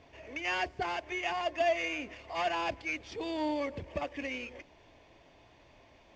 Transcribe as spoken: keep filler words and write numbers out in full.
मियां साहब भी आ गई और आपकी झूठ पकड़ी।